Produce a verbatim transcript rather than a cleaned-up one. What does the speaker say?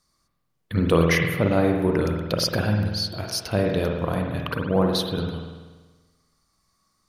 Im deutschen Verleih wurde "Das Geheimnis" als Teil der Brian Edgar Wallace-Filme.